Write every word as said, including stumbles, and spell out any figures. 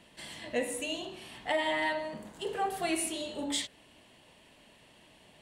assim, um, e pronto, foi assim o que